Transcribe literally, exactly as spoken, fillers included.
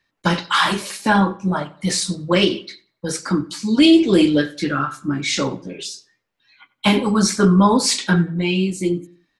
But I felt like this weight was completely lifted off my shoulders. And it was the most amazing